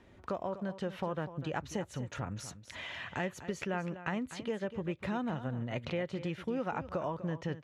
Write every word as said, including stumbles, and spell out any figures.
Abgeordnete forderten die Absetzung Trumps. Als bislang einzige Republikanerin erklärte die frühere Abgeordnete